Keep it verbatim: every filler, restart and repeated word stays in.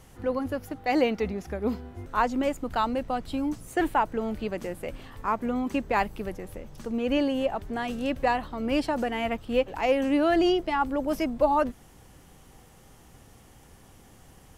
लोगों से सबसे पहले इंट्रोड्यूस करूं। आज मैं इस मुकाम में पहुंची हूं सिर्फ आप लोगों की वजह से, आप लोगों के प्यार की वजह से। तो मेरे लिए अपना ये प्यार हमेशा बनाए रखिए। आई रियली मैं आप लोगों से बहुत